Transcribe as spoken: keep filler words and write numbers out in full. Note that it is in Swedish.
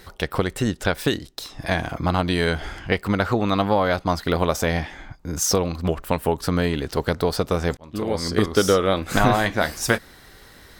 kollektivtrafik. Man hade ju, rekommendationerna var ju att man skulle hålla sig så långt bort från folk som möjligt och att då sätta sig på en tåg. Lås ytterdörren. Ja, exakt.